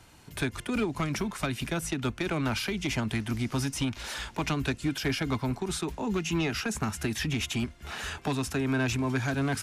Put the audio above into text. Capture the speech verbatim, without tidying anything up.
który ukończył kwalifikacje dopiero na sześćdziesiątej drugiej pozycji. Początek jutrzejszego konkursu o godzinie szesnastej trzydzieści. Pozostajemy na zimowych arenach